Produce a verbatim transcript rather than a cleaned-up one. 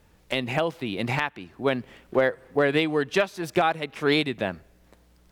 and healthy and happy, when where where they were just as God had created them.